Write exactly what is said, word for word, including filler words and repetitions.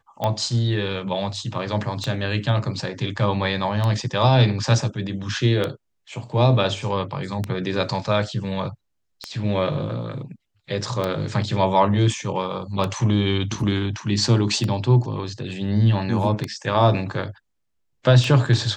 anti, euh, bon, anti, par exemple, anti-américain, comme ça a été le cas au Moyen-Orient, et cetera. Et donc ça, ça peut déboucher euh, sur quoi? Bah, sur, euh, par exemple, euh, des attentats qui vont, euh, qui vont euh, être, euh, enfin, qui vont avoir lieu sur euh, bah, tout le, tout le, tous les sols occidentaux, quoi, aux États-Unis, en Europe, Mhm. et cetera. Donc, euh, pas sûr que ce